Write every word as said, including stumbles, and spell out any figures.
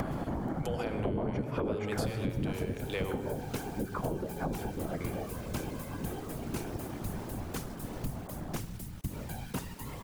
hvor han øh, har været med til at øh, lave